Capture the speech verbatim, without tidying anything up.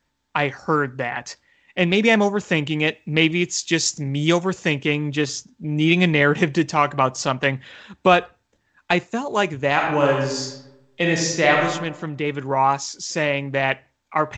I heard that. And maybe I'm overthinking it. Maybe it's just me overthinking, just needing a narrative to talk about something. But I felt like that was an establishment from David Ross saying that our